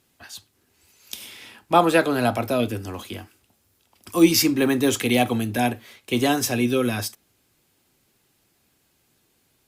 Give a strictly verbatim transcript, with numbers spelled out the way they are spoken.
más. Vamos ya con el apartado de tecnología. Hoy simplemente os quería comentar que ya han salido las